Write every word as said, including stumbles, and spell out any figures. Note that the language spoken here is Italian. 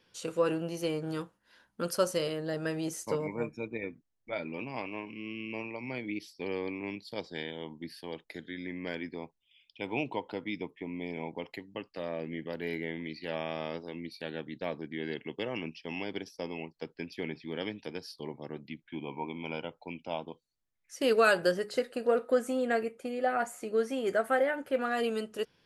Esce fuori un disegno. Non so se l'hai mai Oh, visto. ma pensa te, bello, no, non, non l'ho mai visto, non so se ho visto qualche reel in merito. Cioè, comunque ho capito più o meno, qualche volta mi pare che mi sia, mi sia capitato di vederlo, però non ci ho mai prestato molta attenzione, sicuramente adesso lo farò di più dopo che me l'hai raccontato. Sì, guarda, se cerchi qualcosina che ti rilassi così, da fare anche magari mentre